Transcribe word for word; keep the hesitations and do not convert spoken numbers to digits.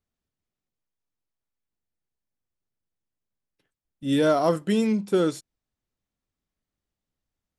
Yeah, I've been to